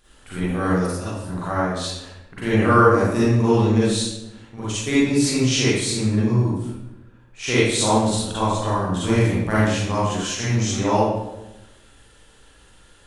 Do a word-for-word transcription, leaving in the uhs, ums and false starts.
between her and the elephant cries, between her and that thin golden mist in which faintly seen shapes seemed to move, shapes almost with tossed arms, waving, brandishing objects strangely all